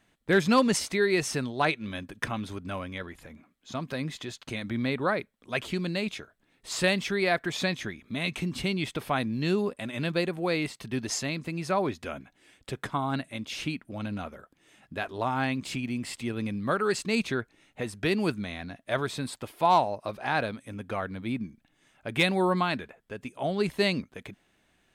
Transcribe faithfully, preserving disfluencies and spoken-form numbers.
There's no mysterious enlightenment that comes with knowing everything. Some things just can't be made right, like human nature. Century after century, man continues to find new and innovative ways to do the same thing he's always done, to con and cheat one another. That lying, cheating, stealing, and murderous nature has been with man ever since the fall of Adam in the Garden of Eden. Again, we're reminded that the only thing that could